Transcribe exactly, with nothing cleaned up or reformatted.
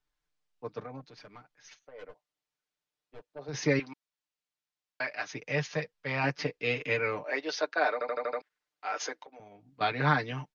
otro remoto se llama Sphero. Yo no sé si hay así, S P H E R O. Ellos sacaron hace como varios años